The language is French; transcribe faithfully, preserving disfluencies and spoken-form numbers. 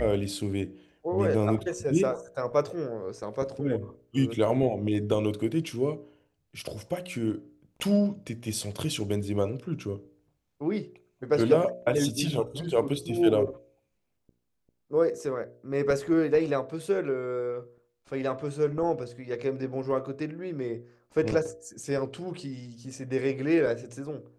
euh, les sauver. Ouais, Mais ouais. d'un autre Après, c'est ça, côté, c'était un patron, euh, c'est un patron. ouais, oui, euh, clairement. Mais d'un autre côté, tu vois, je trouve pas que tout était centré sur Benzema non plus, tu vois. Oui, mais Que parce que là, à il, City, il j'ai joue l'impression qu'il plus y a un peu cet effet-là. autour. Ouais, c'est vrai. Mais parce que là, il est un peu seul. euh, Enfin, il est un peu seul, non, parce qu'il y a quand même des bons joueurs à côté de lui. Mais en fait, là, Mm. c'est c'est un tout qui, qui s'est déréglé là, cette saison.